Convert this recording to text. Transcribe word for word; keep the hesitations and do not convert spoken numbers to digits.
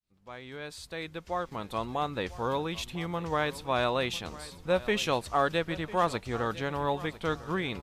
by U S State Department on Monday for alleged human rights violations. The officials are Deputy Prosecutor General Victor Green,